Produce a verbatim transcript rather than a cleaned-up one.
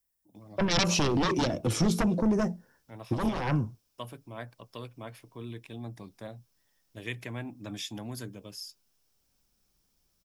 انا ما اعرفش ليه يعني الفلوس تعمل كل ده. انا ليه يا حرفيا عم؟ اتفق معاك اتفق معاك في كل كلمه انت قلتها. ده غير كمان، ده مش النموذج ده بس.